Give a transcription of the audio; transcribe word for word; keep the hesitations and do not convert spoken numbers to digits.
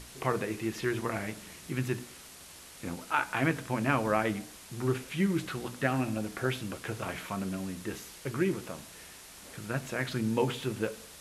part of the Atheist series where I even said, you know, I, I'm at the point now where I refuse to look down on another person because I fundamentally disagree with them. Because that's actually most of the